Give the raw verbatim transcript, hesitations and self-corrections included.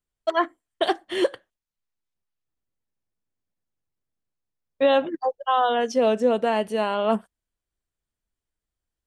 别拍照了，求求大家了。